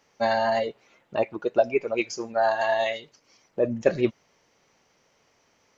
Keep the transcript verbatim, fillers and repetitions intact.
naik bukit lagi turun lagi ke sungai. Dan jernih